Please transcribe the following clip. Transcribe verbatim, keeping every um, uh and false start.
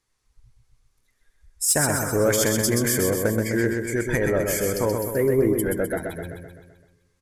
下颌神经舌分支支配了舌头非味觉的感觉。